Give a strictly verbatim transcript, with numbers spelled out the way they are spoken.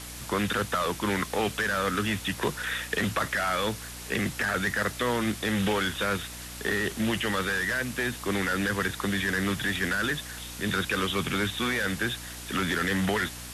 contratado con un operador logístico, empacado en cajas de cartón, en bolsas eh, mucho más elegantes, con unas mejores condiciones nutricionales, mientras que a los otros estudiantes se los dieron en bolsas